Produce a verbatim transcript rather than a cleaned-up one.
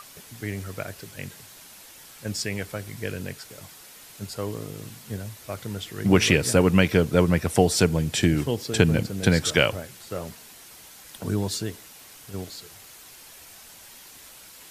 reading her back to painting and seeing if I could get a Nick scale. And so, uh, you know, talk to Mister Regan. Which, yes, yeah. that would make a that would make a full sibling to full sibling to, to, to Nick scale. Right. So we will see. We will see.